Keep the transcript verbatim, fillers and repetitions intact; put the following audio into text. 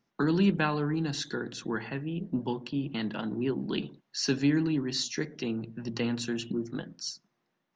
Early ballerina skirts were heavy, bulky and unwieldy, severely restricting the dancer's movements.